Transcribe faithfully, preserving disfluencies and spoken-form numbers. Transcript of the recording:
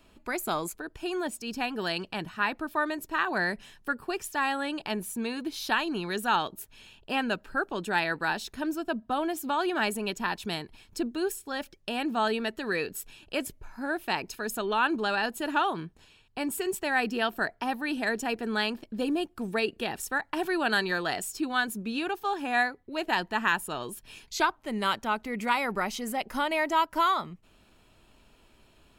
Bristles for painless detangling and high-performance power for quick styling and smooth, shiny results. And the Purple Dryer Brush comes with a bonus volumizing attachment to boost lift and volume at the roots. It's perfect for salon blowouts at home. And since they're ideal for every hair type and length, they make great gifts for everyone on your list who wants beautiful hair without the hassles. Shop the Knot Doctor Dryer Brushes at Conair dot com.